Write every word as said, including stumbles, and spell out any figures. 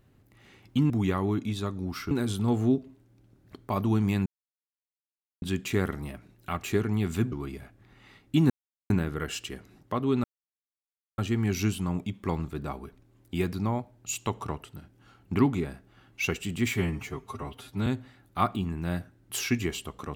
Inne bujały i zagłuszy. Inne znowu padły między ciernie, a ciernie wybyły je. Inne wreszcie padły na ziemię żyzną i plon wydały. Jedno stokrotny, drugie sześćdziesięciokrotny, a inne trzydziestokrotny.